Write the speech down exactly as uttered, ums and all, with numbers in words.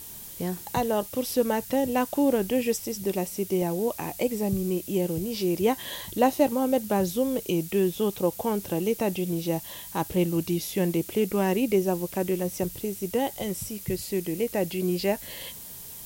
Bien. Alors, pour ce matin, la Cour de justice de la CEDEAO a examiné hier au Nigeria l'affaire Mohamed Bazoum et deux autres contre l'État du Niger. Après l'audition des plaidoiries des avocats de l'ancien président ainsi que ceux de l'État du Niger,